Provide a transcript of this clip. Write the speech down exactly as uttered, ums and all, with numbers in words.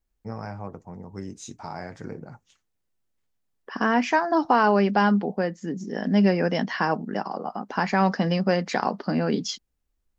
运动爱好的朋友会一起爬呀之类的。爬山的话，我一般不会自己，那个有点太无聊了。爬山我肯定会找朋友一起。